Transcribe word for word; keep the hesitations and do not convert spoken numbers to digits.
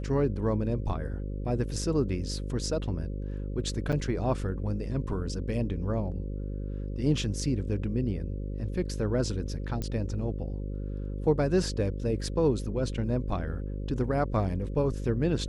destroyed the Roman Empire by the facilities for settlement which the country offered when the emperors abandoned Rome, the ancient seat of their dominion, and fixed their residence at Constantinople, for by this step they exposed the Western Empire to the rapine of both their ministers